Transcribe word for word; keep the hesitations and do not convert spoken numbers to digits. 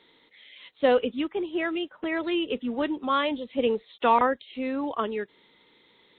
So if you can hear me clearly, if you wouldn't mind just hitting star two on your